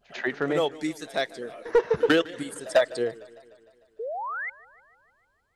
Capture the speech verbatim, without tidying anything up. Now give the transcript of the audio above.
Treat for me? No, beef detector. Real beef detector.